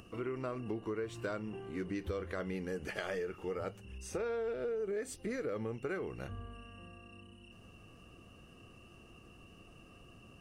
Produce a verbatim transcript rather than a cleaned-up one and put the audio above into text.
Vreun alt bucureștean iubitor ca mine de aer curat. Să respirăm împreună.